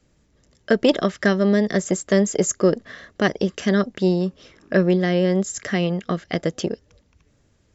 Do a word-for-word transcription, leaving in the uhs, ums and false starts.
A bit of government assistance is good but IT cannot be A reliance kind of attitude